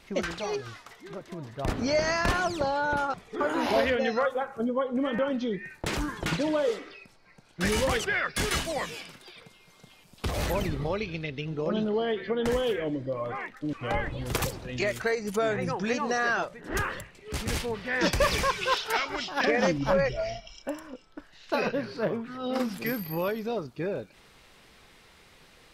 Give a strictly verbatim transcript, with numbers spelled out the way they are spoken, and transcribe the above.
two hundred dollars. You got two hundred dollars. Yeah, Allah! Right here on your right, on your right, no, behind you. Do it! Right there! Uniform! Holy moly in a ding dong. Running away, running away! Oh my god. Oh my god. Oh my god. Get crazy, bro. He's bleeding out. Uniform down. Get it quick. That was so that was good, boys. That was good.